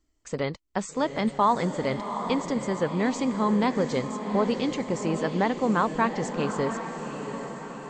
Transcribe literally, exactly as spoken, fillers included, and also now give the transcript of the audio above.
accident, a slip and fall incident, instances of nursing home negligence, or the intricacies of medical malpractice cases.